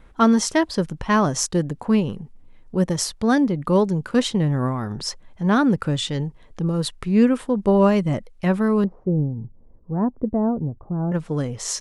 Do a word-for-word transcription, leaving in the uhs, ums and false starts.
On the steps of the palace stood the queen, with a splendid golden cushion in her arms, and on the cushion the most beautiful boy that ever was seen, wrapped about in a cloud of lace.